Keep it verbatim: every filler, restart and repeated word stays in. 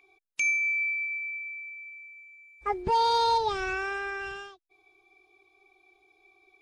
अबे यार